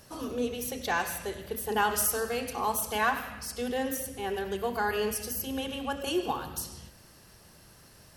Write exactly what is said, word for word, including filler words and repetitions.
Maybe suggest that you could send out a survey to all staff, students, and their legal guardians to see maybe what they want.